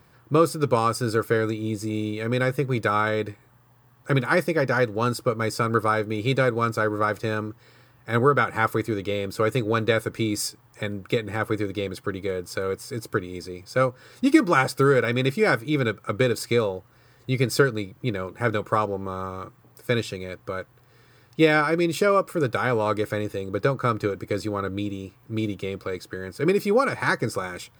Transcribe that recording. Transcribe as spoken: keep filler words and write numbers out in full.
Most of the bosses are fairly easy. I mean, I think we died. I mean, I think I died once, but my son revived me. He died once, I revived him. And we're about halfway through the game. So I think one death apiece and getting halfway through the game is pretty good. So it's it's pretty easy. So you can blast through it. I mean, if you have even a, a bit of skill, you can certainly, you know, have no problem uh, finishing it. But yeah, I mean, show up for the dialogue, if anything, but don't come to it because you want a meaty, meaty gameplay experience. I mean, if you want a hack and slash,